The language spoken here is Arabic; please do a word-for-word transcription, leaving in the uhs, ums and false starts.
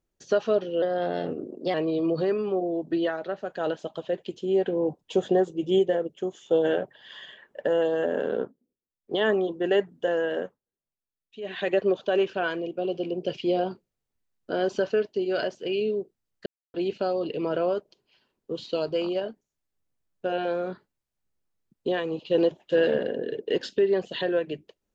السفر آه، يعني مهم وبيعرفك على ثقافات كتير، وبتشوف ناس جديدة، بتشوف آه، آه، يعني بلاد آه، فيها حاجات مختلفة عن البلد اللي انت فيها. آه، سافرت يو اس اي وظريفة والإمارات والسعودية. ف يعني كانت اكسبيرينس حلوة جدا.